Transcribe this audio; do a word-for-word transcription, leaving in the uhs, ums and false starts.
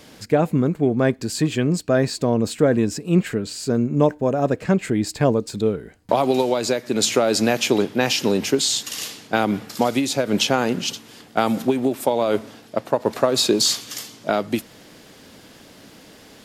The government will make decisions based on Australia's interests and not what other countries tell it to do. I will always act in Australia's natural, national interests. Um, my views haven't changed. Um, we will follow a proper process. Uh, before